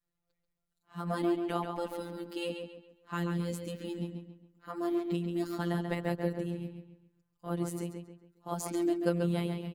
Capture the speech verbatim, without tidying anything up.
ہمارے top performer کے حالیہ استعفے نے ہماری ٹیم میں خلا پیدا کر دی ہے اور اس سے حوصلے میں کمی آئی ہے۔